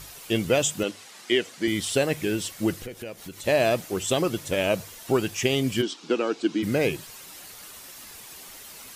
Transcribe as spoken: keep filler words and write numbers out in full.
investment if the Senecas would pick up the tab or some of the tab for the changes that are to be made.